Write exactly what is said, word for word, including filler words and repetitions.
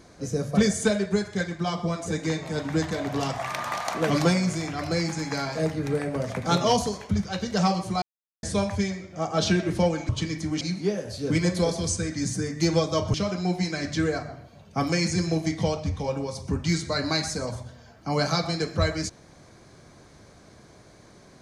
Please celebrate Kenny Black once again. Celebrate Kenny Black. Amazing, amazing guy. Thank you very much. And also, please, I think I have a flag. Something uh, I'll show you before with opportunity. We, yes, yes. We need to also say this. Uh, give us that. We shot a movie in Nigeria. Amazing movie called The Call. It was produced by myself. And we're having the private